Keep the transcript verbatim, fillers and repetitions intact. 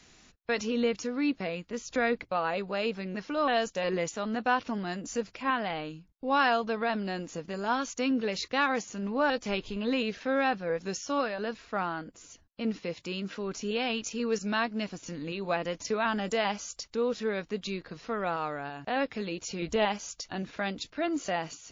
but he lived to repay the stroke by waving the fleurs-de-lis on the battlements of Calais, while the remnants of the last English garrison were taking leave forever of the soil of France. In fifteen forty-eight he was magnificently wedded to Anna d'Este, daughter of the Duke of Ferrara, Ercole two d'Este, and French princess.